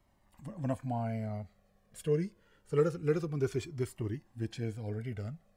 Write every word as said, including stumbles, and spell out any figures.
one of my uh, story. So let us let us open this this story, which is already done.